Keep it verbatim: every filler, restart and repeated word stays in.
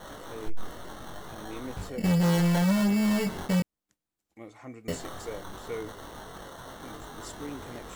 Okay, and the emitter was one hundred six M, so the screen connection